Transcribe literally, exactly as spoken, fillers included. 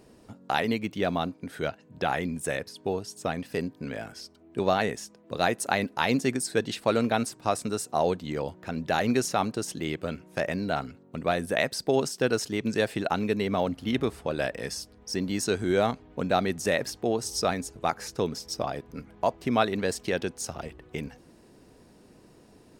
einige Diamanten für dein Selbstbewusstsein finden wirst. Du weißt, bereits ein einziges für dich voll und ganz passendes Audio kann dein gesamtes Leben verändern. Und weil selbstbewusster das Leben sehr viel angenehmer und liebevoller ist, sind diese Höher- und damit Selbstbewusstseinswachstumszeiten optimal investierte Zeit in